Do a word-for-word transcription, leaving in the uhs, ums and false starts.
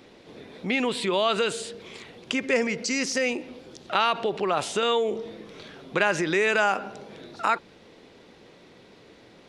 minuciosas que permitissem à população brasileira